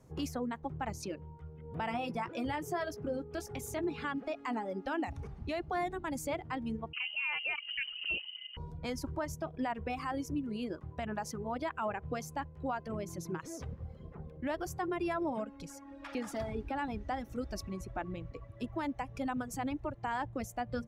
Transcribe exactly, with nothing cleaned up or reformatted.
hizo una comparación. Para ella, el alza de los productos es semejante a la del dólar y hoy pueden amanecer al mismo precio. En su puesto, la arveja ha disminuido, pero la cebolla ahora cuesta cuatro veces más. Luego está María Bohórquez, quien se dedica a la venta de frutas principalmente, y cuenta que la manzana importada cuesta dos